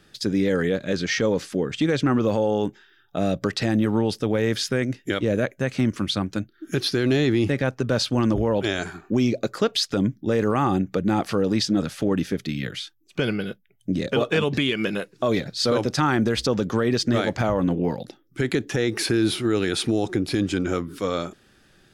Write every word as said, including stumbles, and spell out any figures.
to the area as a show of force. Do you guys remember the whole uh, Britannia rules the waves thing? Yep. Yeah, that, that came from something. It's their Navy. They got the best one in the world. Yeah. We eclipsed them later on, but not for at least another forty, fifty years. It's been a minute. Yeah. It'll, well, it'll be a minute. Oh, yeah. So, so at the time, they're still the greatest naval right. power in the world. Pickett takes his really a small contingent of uh,